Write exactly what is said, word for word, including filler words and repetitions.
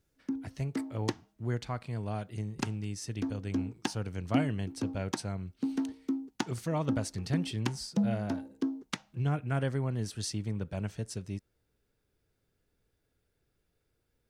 I think oh, we're talking a lot in, in the city building sort of environment about, um, for all the best intentions, uh, not not everyone is receiving the benefits of these.